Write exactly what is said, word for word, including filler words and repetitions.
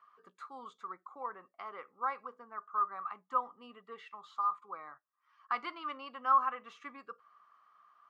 the tools to record and edit right within their program. I don't need additional software. I didn't even need to know how to distribute the